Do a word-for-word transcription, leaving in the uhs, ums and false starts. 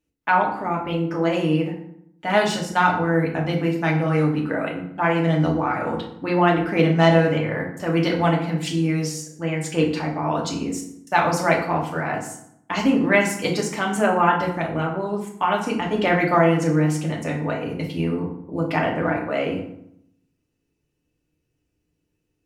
outcropping glade, that is just not where a big leaf magnolia would be growing, not even in the wild. We wanted to create a meadow there, so we didn't want to confuse landscape typologies. That was the right call for us. I think risk, it just comes at a lot of different levels. Honestly, I think every garden is a risk in its own way if you look at it the right way.